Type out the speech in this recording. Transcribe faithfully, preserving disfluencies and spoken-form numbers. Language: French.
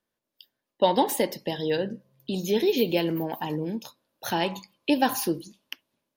Pendant cette période, il dirige également à Londres, Prague et Varsovie.